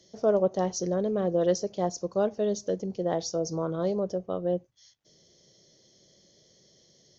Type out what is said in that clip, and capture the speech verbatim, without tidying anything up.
فارغ التحصیلان مدارس کسب و کار فرستادیم که در سازمان‌های متفاوت